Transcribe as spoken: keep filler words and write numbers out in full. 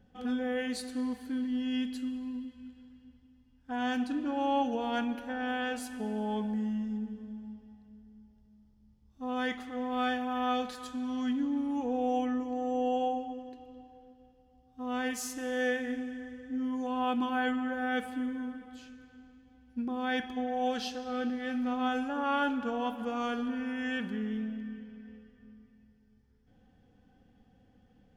place to flee to, and no one cares for me. I cry out to you, O Lord. I say, you are my refuge, my portion in the land of the living.